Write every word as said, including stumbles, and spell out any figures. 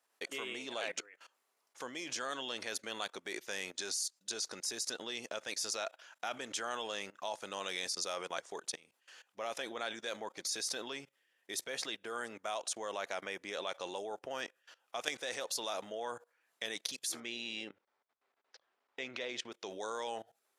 Like, for yeah, me, like for me, journaling has been like a big thing, just just consistently. I think since I I've been journaling off and on again since I've been like fourteen. But I think when I do that more consistently, especially during bouts where like I may be at like a lower point, I think that helps a lot more, and it keeps me engaged with the world